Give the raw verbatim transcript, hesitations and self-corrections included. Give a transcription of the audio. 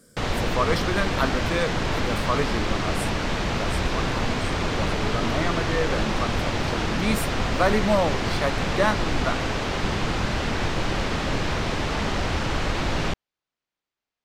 سفارش بدن. البته در خارج ایران هست متاسفانه داخل ایران نیامده و امکان تبدیل نیست، ولی ما شدیداً